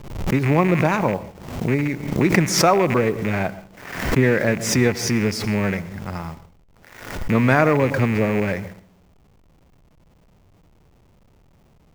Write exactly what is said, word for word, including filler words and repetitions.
He's won the battle. We we can celebrate that here at C F C this morning, uh, no matter what comes our way.